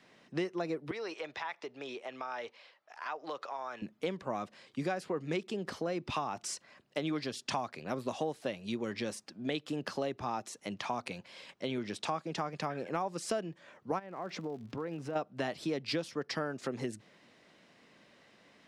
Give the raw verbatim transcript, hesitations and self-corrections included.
That, like, it really impacted me and my outlook on improv. You guys were making clay pots and you were just talking. That was the whole thing. You were just making clay pots and talking. And you were just talking, talking, talking. And all of a sudden, Ryan Archibald brings up that he had just returned from his